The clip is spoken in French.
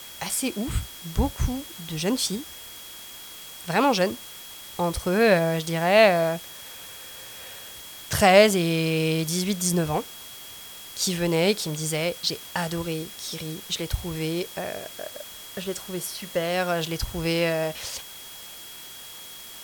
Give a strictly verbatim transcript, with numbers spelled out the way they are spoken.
assez ouf, beaucoup de jeunes filles, vraiment jeunes, entre, euh, je dirais, euh, treize et dix-huit dix-neuf ans, qui venaient, qui me disaient « J'ai adoré Kiri, je l'ai trouvé, euh, je l'ai trouvé super, je l'ai trouvé... Euh,